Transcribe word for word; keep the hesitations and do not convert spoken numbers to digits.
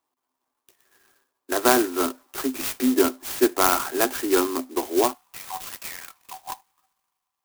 La valve tricuspide sépare l'atrium droit